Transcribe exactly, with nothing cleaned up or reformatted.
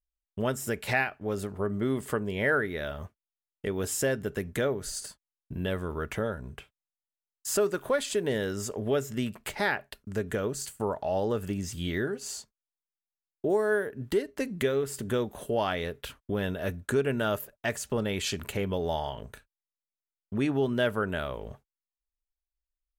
once the cat was removed from the area, it was said that the ghost never returned. So the question is, was the cat the ghost for all of these years? Or did the ghost go quiet when a good enough explanation came along? We will never know.